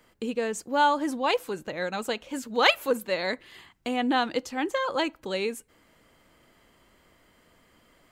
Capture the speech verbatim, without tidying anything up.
he goes, well, his wife was there. And I was like, his wife was there? And um, it turns out, like, Blaze...